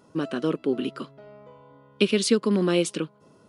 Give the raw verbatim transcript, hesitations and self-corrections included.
matador público. Ejerció como maestro,